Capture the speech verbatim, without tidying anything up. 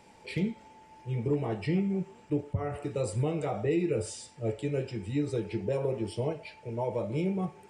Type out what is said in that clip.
em Brumadinho, do Parque das Mangabeiras, aqui na divisa de Belo Horizonte com Nova Lima,